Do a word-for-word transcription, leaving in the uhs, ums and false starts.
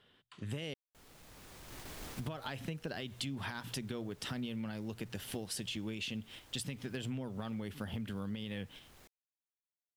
there. But I think that I do have to go with Tonyan when I look at the full situation. Just think that there's more runway for him to remain a